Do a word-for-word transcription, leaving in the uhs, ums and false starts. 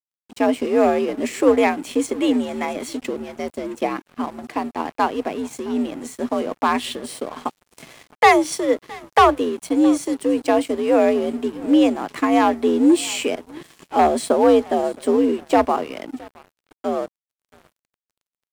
教学幼儿园的数量其实历年来也是逐年在增加。好，我们看到到一百一十一年的时候有八十所。好，但是到底沉浸式族语教学的幼儿园里面呢、哦，它要遴选呃所谓的族语教保员，呃，